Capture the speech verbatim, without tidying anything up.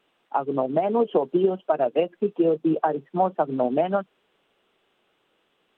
αγνωμένους, ο οποίος παραδέχθηκε ότι αριθμός αγνωμένων